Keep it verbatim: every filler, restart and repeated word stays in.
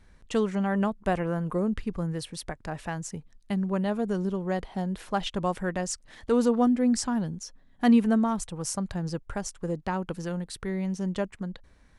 Children are not better than grown people in this respect, I fancy, and whenever the little red hand flashed above her desk, there was a wondering silence, and even the master was sometimes oppressed with a doubt of his own experience and judgment.